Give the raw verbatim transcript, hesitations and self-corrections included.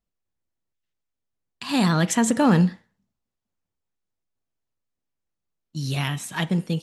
Hey Alex, how's it going? Yes, I've been thinking